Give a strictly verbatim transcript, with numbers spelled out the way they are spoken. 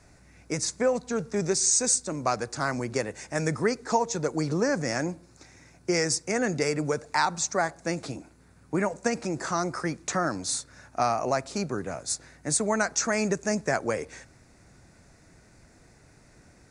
It's filtered through the system by the time we get it. And the Greek culture that we live in is inundated with abstract thinking. We don't think in concrete terms uh, like Hebrew does. And so we're not trained to think that way.